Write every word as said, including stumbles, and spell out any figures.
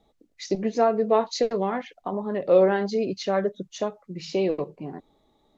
İşte güzel bir bahçe var ama hani öğrenciyi içeride tutacak bir şey yok yani.